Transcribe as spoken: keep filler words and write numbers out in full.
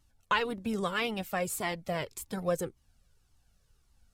I would be lying if I said that there wasn't